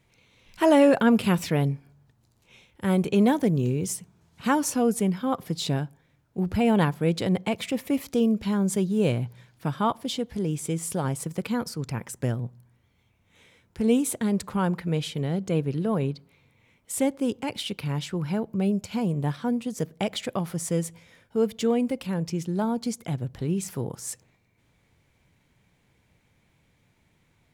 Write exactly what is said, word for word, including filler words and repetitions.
Hello, I'm Catherine. And in other news, households in Hertfordshire will pay on average an extra fifteen pounds a year for Hertfordshire Police's slice of the council tax bill. Police and Crime Commissioner David Lloyd said the extra cash will help maintain the hundreds of extra officers who have joined the county's largest ever police force.